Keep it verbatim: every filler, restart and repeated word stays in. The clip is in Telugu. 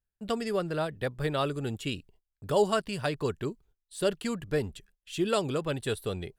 పంతొమ్మిది వందల డబ్బై నాలుగు నుంచి Guwahati high court circuit bench Shillong లో పనిచేస్తోంది.